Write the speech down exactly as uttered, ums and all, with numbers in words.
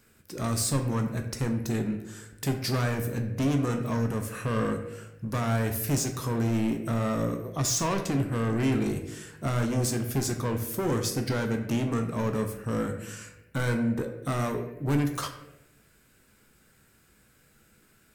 uh, someone attempting to drive a demon out of her by physically uh, assaulting her, really, uh, using physical force to drive a demon out of her. And uh, when it comes